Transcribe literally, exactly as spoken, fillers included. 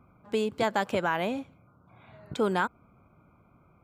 ပေးပြသခဲ့ပါတယ်ထို့နောက်